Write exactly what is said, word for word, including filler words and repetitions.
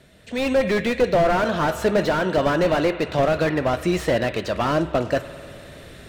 कश्मीर में ड्यूटी के दौरान हादसे में जान गंवाने वाले पिथौरागढ़ निवासी सेना के जवान पंकज